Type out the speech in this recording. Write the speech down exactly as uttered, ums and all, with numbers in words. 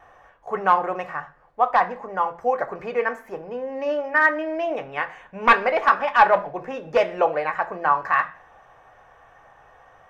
คุณน้องรู้ไหมคะว่าการที่คุณน้องพูดกับคุณพี่ด้วยน้ำเสียงนิ่งๆหน้านิ่งๆอย่างเงี้ยมันไม่ได้ทำให้อารมณ์ของคุณพี่เย็นลงเลยนะคะคุณน้องคะ